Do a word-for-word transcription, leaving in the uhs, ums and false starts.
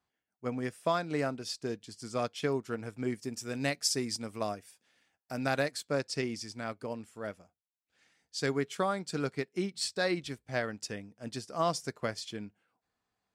when we have finally understood, just as our children have moved into the next season of life, and that expertise is now gone forever. So we're trying to look at each stage of parenting and just ask the question,